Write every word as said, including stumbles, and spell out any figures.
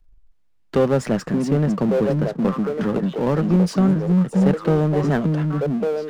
Todas las canciones compuestas por Roy Orbison, excepto donde se anota.